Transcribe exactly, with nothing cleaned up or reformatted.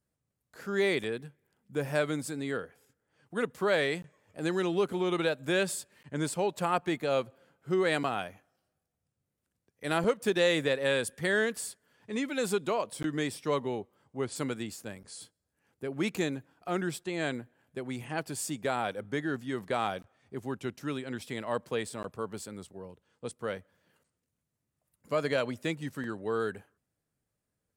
created the heavens and the earth. We're going to pray, and then we're going to look a little bit at this and this whole topic of who am I? And I hope today that as parents and even as adults who may struggle with some of these things, that we can understand that we have to see God, a bigger view of God, if we're to truly understand our place and our purpose in this world. Let's pray. Father God, we thank you for your word.